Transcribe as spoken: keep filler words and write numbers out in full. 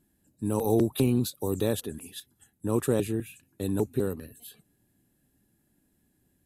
no old kings or destinies, no treasures, and no pyramids.